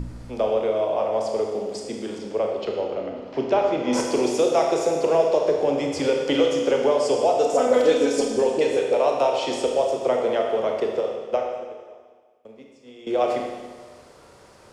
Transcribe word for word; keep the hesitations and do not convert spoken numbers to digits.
Dar ori a rămas fără combustibil zburată ceva vreme. Putea fi distrusă dacă se întrunau toate condițiile. Piloții trebuiau să o vadă, să angajeze, să blocheze pe radar și să poată să tragă în ea cu o rachetă. Dacă condiții ar fi